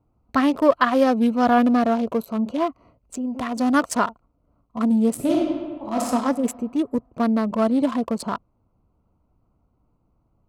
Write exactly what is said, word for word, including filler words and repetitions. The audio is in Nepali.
तपाईँको आय विवरणमा रहेको सङ्ख्या चिन्ताजनक छ अनि यसले असहज स्थिति उत्पन्न गरिरहेको छ।